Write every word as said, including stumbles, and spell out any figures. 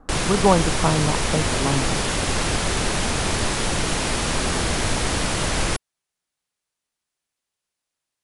We're going to find that place alone.